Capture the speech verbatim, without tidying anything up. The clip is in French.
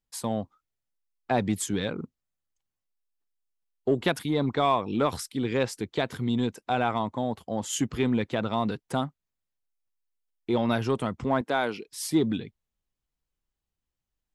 sont habituelles. Au quatrième quart, lorsqu'il reste quatre minutes à la rencontre, on supprime le cadran de temps et on ajoute un pointage cible